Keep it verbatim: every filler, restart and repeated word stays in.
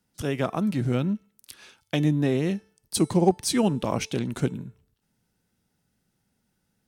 Träger angehören, eine Nähe zur Korruption darstellen können.